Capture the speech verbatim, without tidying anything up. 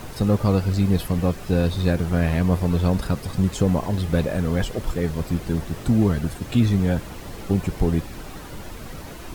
dan ook hadden gezien is van dat uh, ze zeiden van Herman van der Zand gaat toch niet zomaar anders bij de N O S opgeven wat hij doet, de Tour, de verkiezingen, rondje politiek.